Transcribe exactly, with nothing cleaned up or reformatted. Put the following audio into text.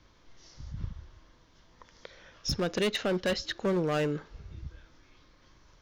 смотреть фантастику онлайн